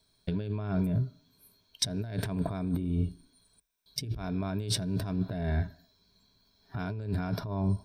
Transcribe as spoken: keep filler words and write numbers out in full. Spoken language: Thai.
ไม่มากเนี่ยฉันได้ทำความดีที่ผ่านมานี่ฉันทำแต่หาเงินหาทอง